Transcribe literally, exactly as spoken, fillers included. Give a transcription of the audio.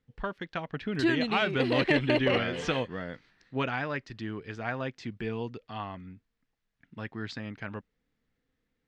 perfect opportunity. Opportunity. I've been looking to do right, it. So right. what I like to do is I like to build, um, like we were saying, kind of a